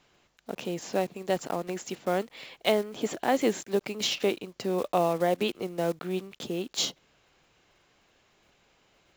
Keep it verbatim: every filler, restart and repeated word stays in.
Okay, so I think that's our next difference. And his eyes is looking straight into a rabbit in a green cage.